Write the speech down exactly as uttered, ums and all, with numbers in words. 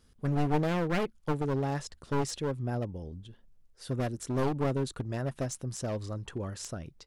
When we were now right over the last cloister of Malebolge, so that its low brothers could manifest themselves unto our sight,